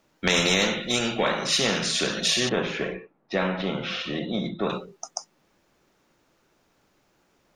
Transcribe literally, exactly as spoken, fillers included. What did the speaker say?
每年因管线损失的水将近十亿吨。